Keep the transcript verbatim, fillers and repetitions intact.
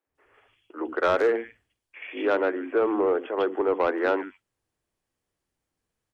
lucrare și analizăm cea mai bună variantă